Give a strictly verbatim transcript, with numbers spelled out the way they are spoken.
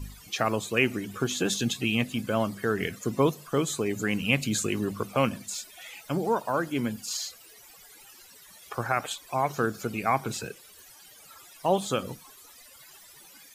Chattel slavery persists into the antebellum period for both pro-slavery and anti-slavery proponents. And what were arguments perhaps offered for the opposite? Also,